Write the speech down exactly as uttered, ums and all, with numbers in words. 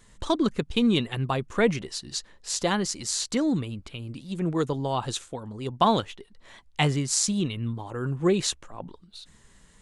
public opinion and by prejudices, status is still maintained even where the law has formally abolished it, as is seen in modern race problems.